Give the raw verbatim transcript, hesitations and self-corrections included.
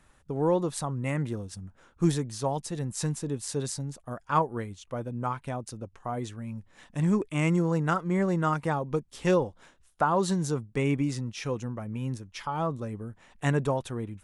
the world of somnambulism, whose exalted and sensitive citizens are outraged by the knockouts of the prize ring, and who annually not merely knock out but kill thousands of babies and children by means of child labor and adulterated